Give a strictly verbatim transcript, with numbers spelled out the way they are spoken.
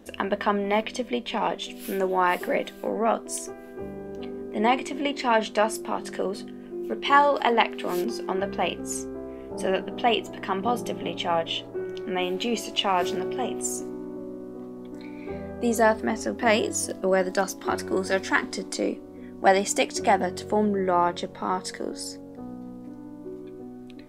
and become negatively charged from the wire grid or rods. The negatively charged dust particles repel electrons on the plates so that the plates become positively charged, and they induce a charge on the plates. These earth metal plates are where the dust particles are attracted to, where they stick together to form larger particles.